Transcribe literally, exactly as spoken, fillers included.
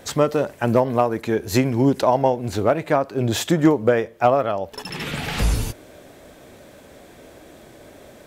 smutten en dan laat ik je zien hoe het allemaal in zijn werk gaat in de studio bij L R L.